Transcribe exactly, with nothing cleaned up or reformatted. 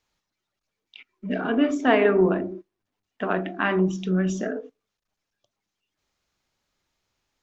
The other side of what? Thought Alice to herself.